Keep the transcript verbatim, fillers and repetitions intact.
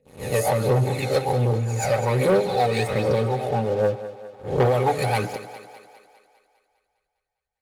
¿Les faltó un poquito como de desarrollo o les faltó algo como o algo que faltó?